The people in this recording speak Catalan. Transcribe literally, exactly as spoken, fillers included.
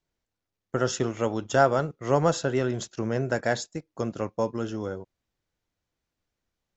Però si el rebutjaven, Roma seria l'instrument de càstig contra el poble jueu.